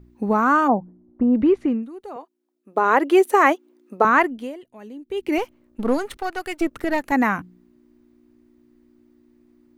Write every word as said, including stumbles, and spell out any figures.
ᱳᱣᱟᱣ! ᱯᱤ ᱵᱷᱤ ᱥᱤᱱᱫᱷᱩ ᱫᱚ ᱵᱟᱨ ᱜᱮᱥᱟᱭ ᱵᱟᱨ ᱜᱮᱞ ᱚᱞᱤᱢᱯᱤᱠ ᱨᱮ ᱵᱨᱳᱧᱡ ᱯᱚᱫᱚᱠᱮ ᱡᱤᱛᱠᱟᱹᱨ ᱟᱠᱟᱱᱟ ᱾